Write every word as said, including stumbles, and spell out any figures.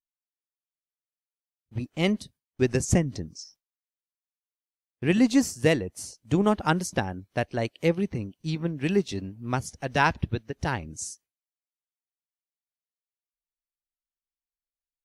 We end with the sentence. Religious zealots do not understand that, like everything, even religion must adapt with the times.